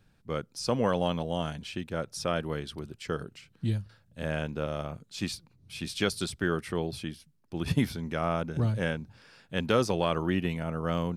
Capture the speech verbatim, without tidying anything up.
But somewhere along the line, she got sideways with the church. Yeah. And uh, she's she's just as spiritual. She believes in God and, right. and and does a lot of reading on her own.